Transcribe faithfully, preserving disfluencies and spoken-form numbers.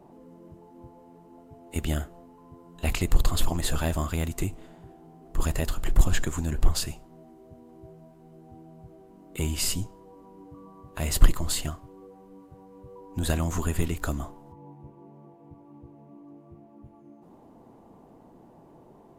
Eh bien, la clé pour transformer ce rêve en réalité pourrait être plus proche que vous ne le pensez. Et ici, à Esprit Conscient, nous allons vous révéler comment.